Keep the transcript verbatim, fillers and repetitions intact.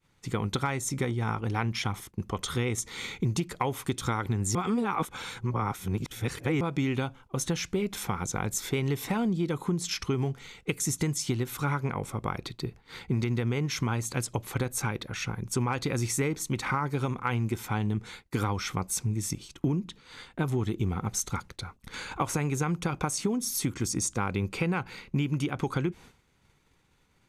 siebziger und dreißiger Jahre, Landschaften, Porträts in dick aufgetragenen Bilder aus der Spätphase, als Fahnle fern jeder Kunstströmung existenzielle Fragen aufarbeitete, in denen der Mensch meist als Opfer der Zeit erscheint. So malte er sich selbst mit hagerem, eingefallenem, grauschwarzem Gesicht. Und er wurde immer abstrakter. Auch sein gesamter Passionszyklus ist da, den Kenner neben die Apokalypse